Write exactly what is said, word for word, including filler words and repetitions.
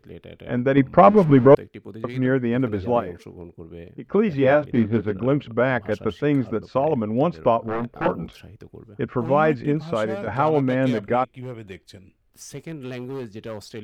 and that he probably wrote near the end of his life. Ecclesiastes is a glimpse back at the things that Solomon once thought were important. It provides insight into how a man that got second language